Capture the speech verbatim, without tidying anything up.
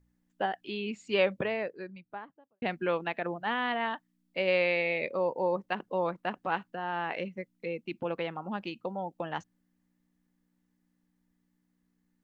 pasta y siempre eh, mi pasta, por ejemplo, una carbonara, eh, o, o estas o estas pastas es de, eh, tipo lo que llamamos aquí como con las